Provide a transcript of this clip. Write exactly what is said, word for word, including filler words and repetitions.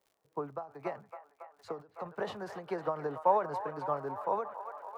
pulled back again. So the compression of this link has gone a little forward and the spring has gone a little forward.